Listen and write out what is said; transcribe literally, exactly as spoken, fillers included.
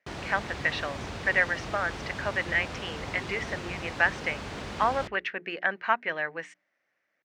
health officials for their response to COVID nineteen and do some union busting, all of which would be unpopular with